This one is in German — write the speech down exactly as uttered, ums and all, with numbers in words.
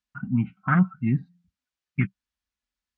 nicht auf ist, gibt